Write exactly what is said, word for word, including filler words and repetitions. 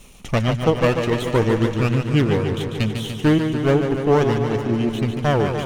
Triumphal arches for the returning heroes, and strewed the road before them with leaves and flowers.